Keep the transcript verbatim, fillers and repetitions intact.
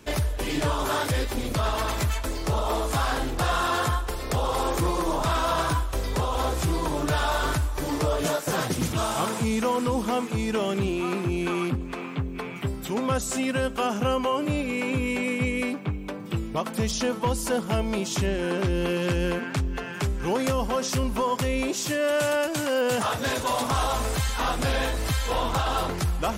هم ایران و هم ایرانی تو مسیر قهرمانی، وقتشه واسه همیشه رویاهاشون واقعی شه. همه با هم، همه با هم